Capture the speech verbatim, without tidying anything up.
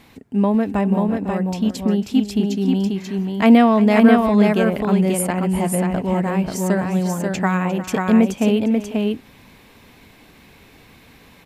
Moment by moment, by Lord, teach me, keep teaching me. Teaching me. I know I'll never know fully I'll never get it on this side of heaven, but Lord, I certainly want to try to imitate, imitate